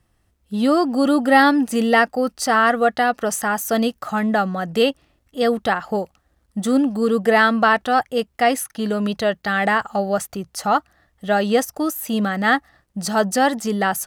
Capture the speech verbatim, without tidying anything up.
यो गुरुग्राम जिल्लाको चारवटा प्रशासनिक खण्डमध्ये एउटा हो जुन गुरुग्रामबाट एक्काइस किलोमिटर टाढा अवस्थित छ र यसको सिमाना झज्जर जिल्लासँग छ।